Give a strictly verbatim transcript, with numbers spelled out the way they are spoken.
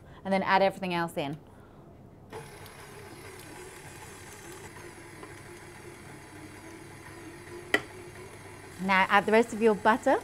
and then add everything else in. Now add the rest of your butter.